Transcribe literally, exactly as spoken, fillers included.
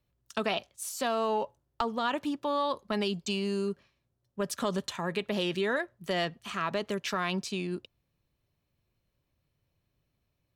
Okay, so a lot of people, when they do what's called the target behavior, the habit they're trying to